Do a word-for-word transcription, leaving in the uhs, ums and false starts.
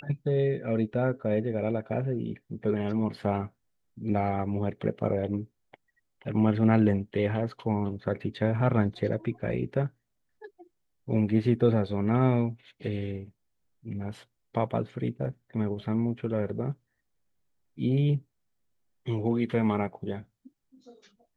Este, ahorita acabé de llegar a la casa y me pegué a almorzar. La mujer preparó el almuerzo unas lentejas con salchicha de ranchera picadita, un guisito sazonado, eh, unas papas fritas que me gustan mucho, la verdad, y un juguito de maracuyá.